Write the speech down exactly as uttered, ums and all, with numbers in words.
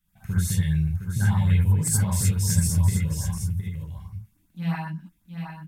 person, not only a voice, but also a sense of they belong. Yeah, yeah.